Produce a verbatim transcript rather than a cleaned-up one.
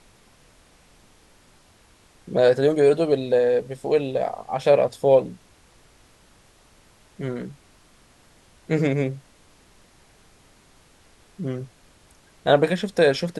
ما تلاقيهم بيولدوا بال... بفوق العشر أطفال. مم. مم. أنا قبل كده شفت شفت